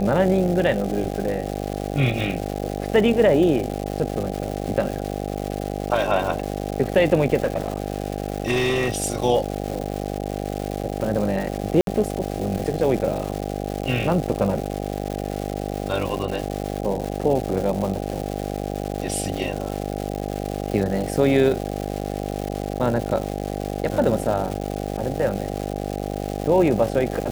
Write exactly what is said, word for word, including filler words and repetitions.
しちにんぐらいのグループで、うんうん、ふたりぐらいちょっとなんかいたのよ。はいはいはい。でふたりとも行けたから。えー、すごっ。やっぱね、でもね、デートスポットめちゃくちゃ多いから、うん、なんとかなる。なるほどね。そう、トークが頑張んなくても。え、すげえな。っていうね、そういう、まあなんか、やっぱでもさ、うん、あれだよね、どういう場所行くか